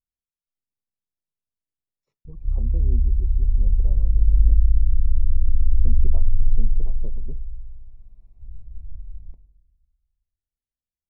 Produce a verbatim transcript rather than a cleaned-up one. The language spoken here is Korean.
그렇게 감정이입이 되지? 그런 드라마 보면은 재밌게 봤 재밌게 봤어 너도?